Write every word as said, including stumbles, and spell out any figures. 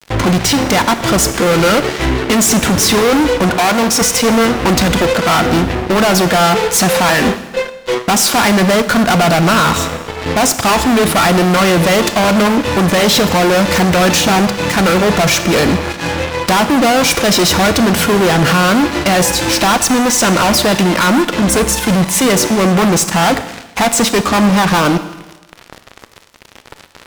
Politik der Abrissbirne Institutionen und Ordnungssysteme unter Druck geraten oder sogar zerfallen. Was für eine Welt kommt aber danach? Was brauchen wir für eine neue Weltordnung und welche Rolle kann Deutschland, kann Europa spielen? Darüber spreche ich heute mit Florian Hahn. Er ist Staatsminister im Auswärtigen Amt und sitzt für die C S U im Bundestag. Herzlich willkommen, Herr Hahn.